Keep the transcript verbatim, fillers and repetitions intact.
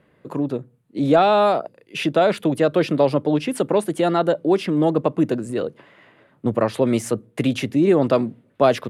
Круто. Я считаю, что у тебя точно должно получиться, просто тебе надо очень много попыток сделать. Ну, прошло месяца три-четыре, он там пачку